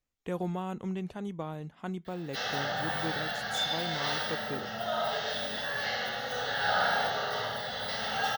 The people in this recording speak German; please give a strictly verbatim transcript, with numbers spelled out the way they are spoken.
Der Roman um den Kannibalen Hannibal Lecter wurde bereits zweimal verfilmt.